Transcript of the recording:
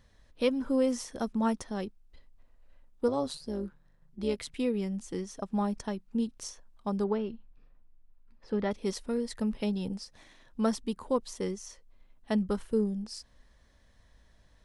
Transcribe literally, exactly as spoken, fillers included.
Him who is of my type will also the experiences of my type meets on the way, so that his first companions must be corpses and buffoons.